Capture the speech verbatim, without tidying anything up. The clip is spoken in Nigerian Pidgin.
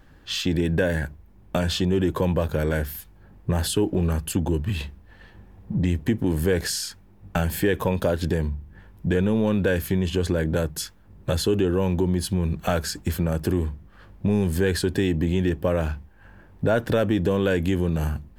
she dey die and she no dey come back alive. Na so una two go be. The people vex and fear come catch them. They no wan die finish just like that. Na so they run go meet Moon, ask if na true. Moon vex so tey he begin dey para. That rabbit don't like give una